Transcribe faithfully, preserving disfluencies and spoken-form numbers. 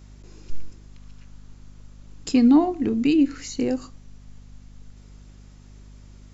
кино люби их всех